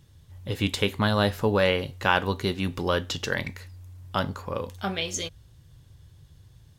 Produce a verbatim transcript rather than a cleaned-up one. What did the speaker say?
If you take my life away, God will give you blood to drink. Unquote. Amazing.